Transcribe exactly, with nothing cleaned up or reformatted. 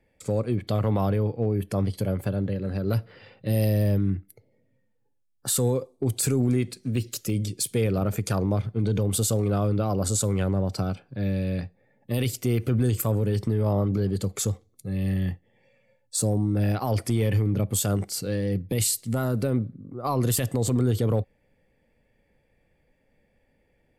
kvar utan Romario och utan Victor Enn för den delen heller. Eh, så otroligt viktig spelare för Kalmar under de säsongerna, under alla säsonger han har varit här. Eh, en riktig publikfavorit nu har han blivit också. Eh, som eh, alltid ger hundra procent. Eh, bäst, världen, aldrig sett någon som är lika bra